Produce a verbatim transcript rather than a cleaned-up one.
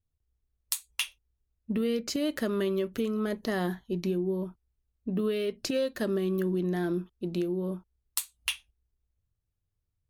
Dwe tye ka menyo piny matar idye wor. Dwe tye ka menyo wi nam idye wor.